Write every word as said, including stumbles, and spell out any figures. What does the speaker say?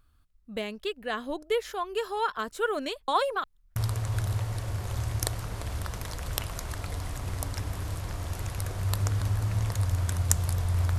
ব্যাঙ্কে গ্রাহকদের সঙ্গে হওয়া আচরণে অইমা